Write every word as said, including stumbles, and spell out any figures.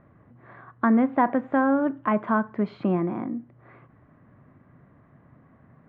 On this episode, I talked with Shannon.